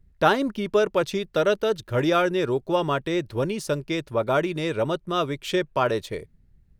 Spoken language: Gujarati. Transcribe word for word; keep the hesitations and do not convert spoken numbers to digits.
ટાઈમકીપર પછી તરત જ ઘડિયાળને રોકવા માટે ધ્વનિ સંકેત વગાડીને રમતમાં વિક્ષેપ પાડે છે.